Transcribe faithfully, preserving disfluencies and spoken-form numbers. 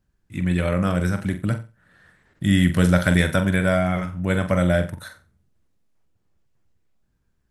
y me llevaron a ver esa película. Y pues la calidad también era buena para la época.